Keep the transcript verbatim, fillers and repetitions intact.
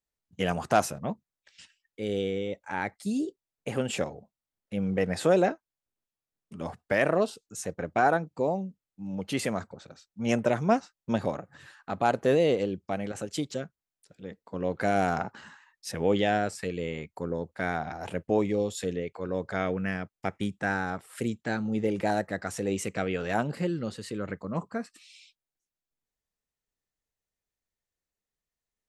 y la mostaza, ¿no? Eh, aquí es un show. En Venezuela, los perros se preparan con muchísimas cosas. Mientras más, mejor. Aparte del pan y la salchicha, se le coloca cebolla, se le coloca repollo, se le coloca una papita frita muy delgada que acá se le dice cabello de ángel, no sé si lo reconozcas.